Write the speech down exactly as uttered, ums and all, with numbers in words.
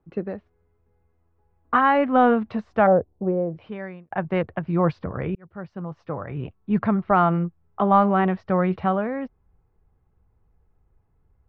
to this? I'd love to start with hearing a bit of your story, your personal story. You come from a long line of storytellers.